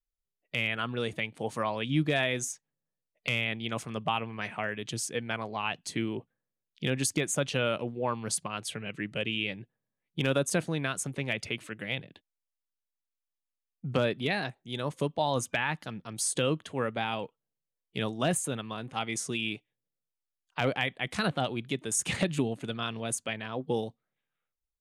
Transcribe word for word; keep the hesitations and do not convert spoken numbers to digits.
And I'm really thankful for all of you guys. And, you know, from the bottom of my heart, it just, it meant a lot to, you know, just get such a, a warm response from everybody. And, you know, that's definitely not something I take for granted. But yeah, you know, football is back. I'm I'm stoked. We're about, you know, less than a month. Obviously, I I, I kind of thought we'd get the schedule for the Mountain West by now. We'll